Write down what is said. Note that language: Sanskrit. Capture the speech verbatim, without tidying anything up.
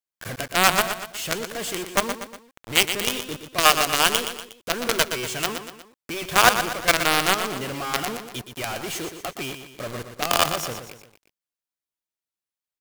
घटकाः शङ्खशिल्पं बेकरी उत्पादनानि तण्डुलपेषणं पीठाद्युपकरणानां निर्माणम् इत्यादिषु अपि प्रवृत्ताः सन्ति।